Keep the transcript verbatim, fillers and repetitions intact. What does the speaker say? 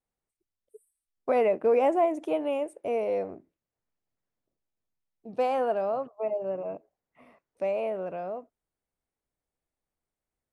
Bueno, como ya sabes quién es, eh, Pedro, Pedro, Pedro.